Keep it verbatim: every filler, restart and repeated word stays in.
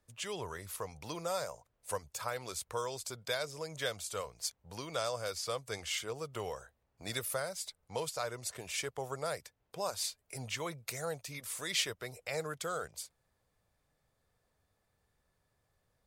Jewelry from Blue Nile. From timeless pearls to dazzling gemstones, Blue Nile has something she'll adore. Need it fast? Most items can ship overnight. Plus, enjoy guaranteed free shipping and returns.